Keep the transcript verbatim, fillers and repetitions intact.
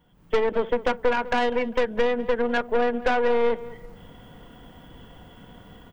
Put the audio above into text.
que deposita plata el intendente en una cuenta de